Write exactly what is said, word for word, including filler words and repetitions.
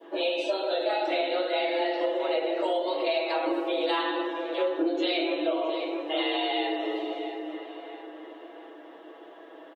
E sotto il cancello del comune di Como, che è capofila di un progetto eh,